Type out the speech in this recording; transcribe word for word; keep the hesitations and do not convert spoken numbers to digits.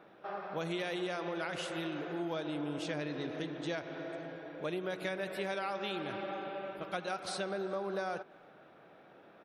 وهي أيام العشر الأول من شهر ذي الحجة، ولمكانتها العظيمة فقد أقسم المولى